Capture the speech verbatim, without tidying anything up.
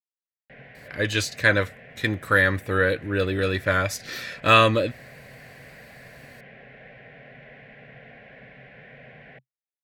I just kind of can cram through it really, really fast. Um,